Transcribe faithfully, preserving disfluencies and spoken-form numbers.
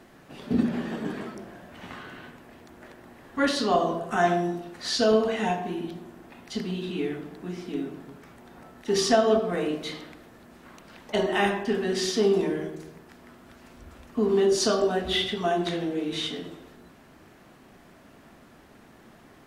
First of all, I'm so happy to be here with you to celebrate an activist singer who meant so much to my generation.